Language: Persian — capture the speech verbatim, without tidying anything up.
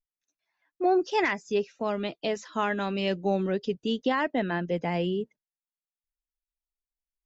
ممکن است یک فرم اظهارنامه گمرک دیگر به من بدهید؟